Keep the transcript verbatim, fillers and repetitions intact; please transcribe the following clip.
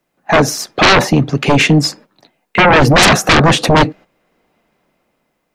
has policy implications. It was not established to make